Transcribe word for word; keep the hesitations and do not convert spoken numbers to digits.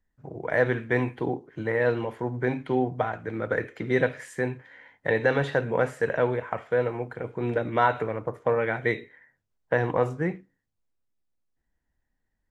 وقابل بنته اللي هي المفروض بنته بعد ما بقت كبيرة في السن. يعني ده مشهد مؤثر قوي حرفيا، انا ممكن اكون دمعت وانا بتفرج عليه. فاهم قصدي؟